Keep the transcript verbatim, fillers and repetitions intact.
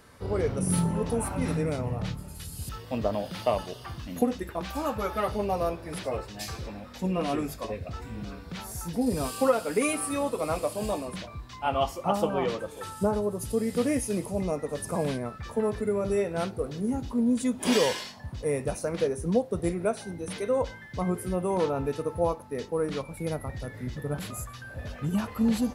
これやったら相当スピード出るんやろうな。ホンダのターボ。これってあターボやからこんななんていうんですか。そうですね。このこんなのあるんですか。すごいな。これなんかレース用とかなんかそんなんなんですか。あの遊ぶ用だそうです。なるほど。ストリートレースにこんなんとか使うんや。この車でなんとにひゃくにじゅっキロ、えー、出したみたいです。もっと出るらしいんですけど、まあ、普通の道路なんでちょっと怖くてこれ以上走れなかったっていうことらしいです。にひゃくにじゅっ